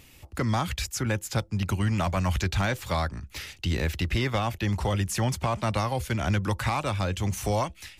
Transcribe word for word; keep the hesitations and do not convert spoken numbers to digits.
Gemacht. Zuletzt hatten die Grünen aber noch Detailfragen. Die F D P warf dem Koalitionspartner daraufhin eine Blockadehaltung vor.